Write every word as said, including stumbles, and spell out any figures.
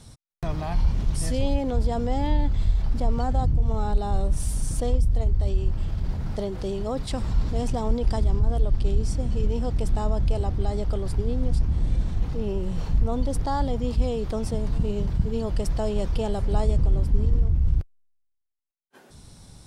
¿Hablar? Sí, nos llamé llamada como a las seis treinta y ocho, es la única llamada lo que hice, y dijo que estaba aquí a la playa con los niños. Y ¿dónde está? Le dije, y entonces y dijo que estoy aquí a la playa con los niños.